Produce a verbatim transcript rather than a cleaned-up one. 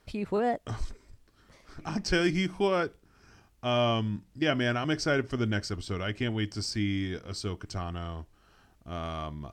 You what? I'll tell you what. Um, yeah, man, I'm excited for the next episode. I can't wait to see Ahsoka Tano. Um,